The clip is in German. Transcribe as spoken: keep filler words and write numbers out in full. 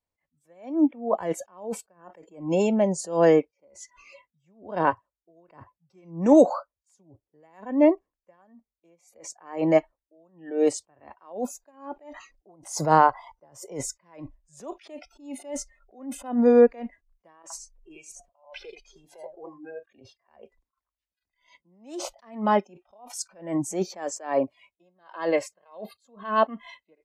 Wenn du als Aufgabe dir nehmen solltest, Jura oder genug zu lernen, dann ist es eine unlösbare Aufgabe, und zwar, das ist kein subjektives Unvermögen, das ist objektive Unmöglichkeit. Nicht einmal die Profs können sicher sein, immer alles drauf zu haben. Wir